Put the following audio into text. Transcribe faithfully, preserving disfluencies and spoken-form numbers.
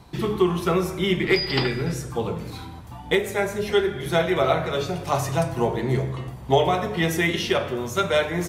Tutturursanız iyi bir ek geliriniz olabilir. AdSense'in şöyle bir güzelliği var arkadaşlar, tahsilat problemi yok. Normalde piyasaya iş yaptığınızda verdiğiniz